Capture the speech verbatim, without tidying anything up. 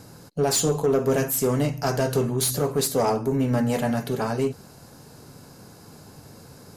La sua collaborazione ha dato lustro a questo album in maniera naturale